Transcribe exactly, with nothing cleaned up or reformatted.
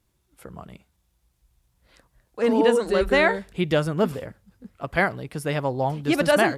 for money. And Gold he doesn't digger. live there? He doesn't live there, apparently, because they have a long distance yeah, but doesn't,